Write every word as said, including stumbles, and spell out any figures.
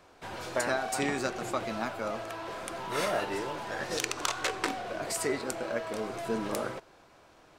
Tattoos at the fucking Echo. Yeah, dude. Backstage at the Echo with Finlar.